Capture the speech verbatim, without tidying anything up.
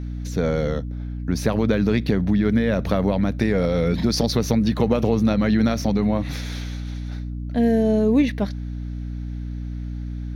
Euh, le cerveau d'Aldric bouillonnait après avoir maté euh, deux cent soixante-dix combats de Rose Namajunas en deux mois. Euh, oui, je pars.